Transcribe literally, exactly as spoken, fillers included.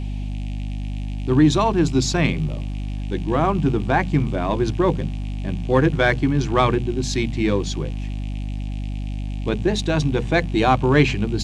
The result is the same, though. The ground to the vacuum valve is broken, and ported vacuum is routed to the C T O switch. But this doesn't affect the operation of the